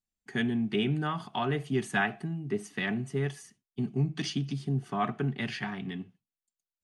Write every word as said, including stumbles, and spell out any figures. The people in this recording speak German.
können demnach alle vier Seiten des Fernsehers in unterschiedlichen Farben erscheinen.